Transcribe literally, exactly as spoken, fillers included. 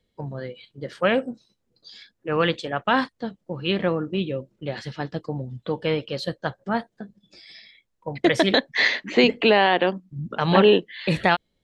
como de, de fuego. Luego le eché la pasta, cogí y revolví. Yo, le hace falta como un toque de queso a estas pastas. Compré, sil- Sí, claro. amor, Al- estaba